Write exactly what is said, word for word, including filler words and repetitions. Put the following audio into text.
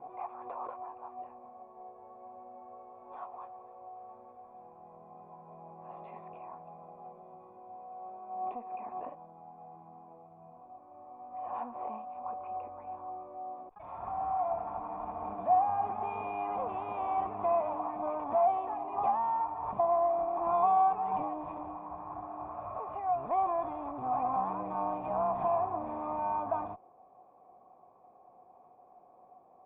Never told him I loved him. Not once. I was too scared. Too scared that some thing would make it real.